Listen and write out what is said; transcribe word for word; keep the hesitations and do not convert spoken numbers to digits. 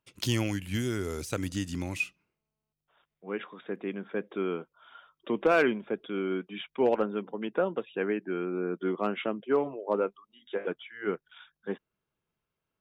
qui ont eu lieu euh, samedi et dimanche. Oui, je crois que c'était une fête euh, totale, une fête euh, du sport dans un premier temps, parce qu'il y avait de, de grands champions. Mourad Amdouni qui a battu euh,